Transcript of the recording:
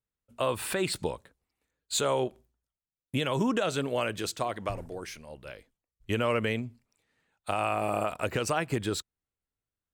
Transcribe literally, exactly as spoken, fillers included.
of Facebook. So, you know, who doesn't want to just talk about abortion all day? You know what I mean? Uh, because I could just